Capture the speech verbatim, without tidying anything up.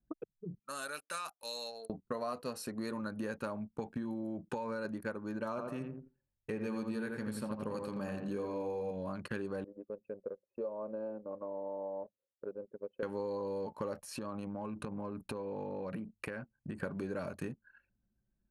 No, in realtà ho provato a seguire una dieta un po' più povera di carboidrati e devo dire che mi sono trovato meglio anche a livelli di concentrazione. Non ho, per esempio, facevo colazioni molto molto ricche di carboidrati